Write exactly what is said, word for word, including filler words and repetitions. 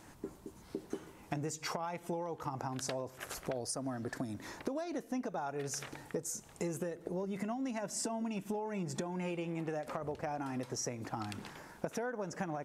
And this trifluoro compound falls somewhere in between. The way to think about it is, it's, is that, well, you can only have so many fluorines donating into that carbocation at the same time. A third one's kind of like